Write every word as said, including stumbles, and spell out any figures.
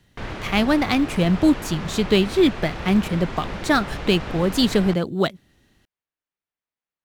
台湾的安全不仅是对日本安全的保障，对国际社会的稳